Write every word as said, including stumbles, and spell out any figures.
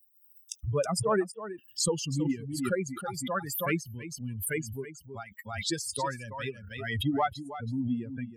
But I started, I started social media. It's crazy. crazy. I started, started Facebook, Facebook when Facebook, Facebook like, like just started at beta. Right? If you watch, you watch the movie, I think